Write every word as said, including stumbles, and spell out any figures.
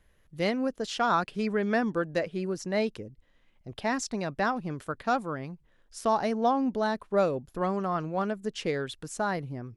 Then with a shock he remembered that he was naked, and casting about him for covering, saw a long black robe thrown on one of the chairs beside him.